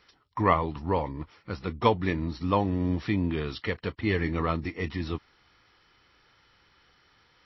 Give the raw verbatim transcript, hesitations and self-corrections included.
growled Ron, as the goblin's long fingers kept appearing around the edges of